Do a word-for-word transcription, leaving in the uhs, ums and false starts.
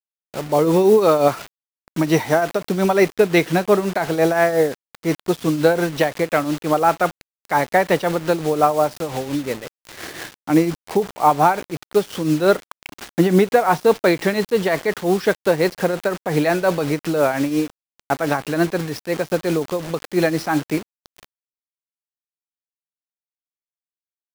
बाळूभाऊ, अ, म्हणजे हे आता तुम्ही मला इतकं देखणं करून टाकलेलं आहे, की इतकं सुंदर जॅकेट आणून की मला आता काय काय त्याच्याबद्दल बोलावं असं होऊन गेलंय. आणि खूप आभार. इतकं सुंदर, म्हणजे मी तर असं पैठणीचं जॅकेट होऊ शकतं हेच खरं तर पहिल्यांदा बघितलं, आणि आता घातल्यानंतर दिसतंय कसं ते लोक बघतील आणि सांगतील.